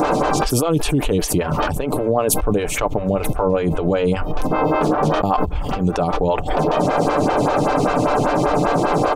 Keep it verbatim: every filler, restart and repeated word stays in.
There's only two caves here. I think one is probably a shop and one is probably the way up in the Dark World.